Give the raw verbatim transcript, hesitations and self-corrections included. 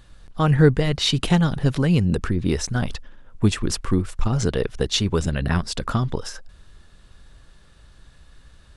On her bed she cannot have lain the previous night, which was proof positive that she was an announced accomplice.